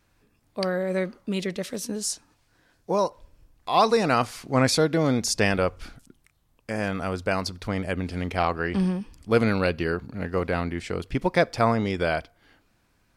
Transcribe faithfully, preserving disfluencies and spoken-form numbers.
Or are there major differences? Well, oddly enough, when I started doing stand-up and I was bouncing between Edmonton and Calgary, mm-hmm. living in Red Deer, and I go down and do shows, people kept telling me that